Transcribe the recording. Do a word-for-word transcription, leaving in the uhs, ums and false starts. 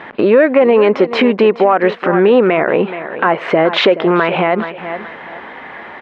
"You're getting into too deep waters for me, Mary," I said, shaking my head.